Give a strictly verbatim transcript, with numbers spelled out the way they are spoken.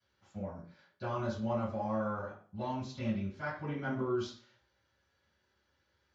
Form. Don is one of our longstanding faculty members.